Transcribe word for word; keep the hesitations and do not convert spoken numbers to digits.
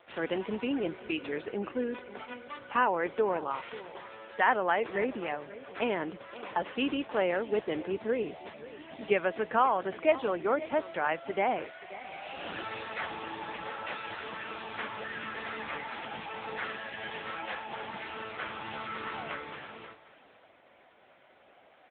Comfort and convenience features include powered door locks, satellite radio, and a C D player with M P three. Give us a call to schedule your test drive today.